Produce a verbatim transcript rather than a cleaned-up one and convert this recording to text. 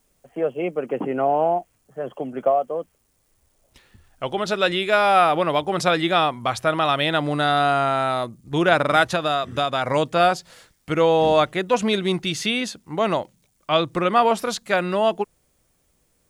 Sí o sí, perquè si no se'ns complicava tot. Heu començat la Lliga... Bueno, vau començar la Lliga bastant malament, amb una dura ratxa de, de derrotes, però aquest dos mil vint-i-sis, bueno, el problema vostre és que no...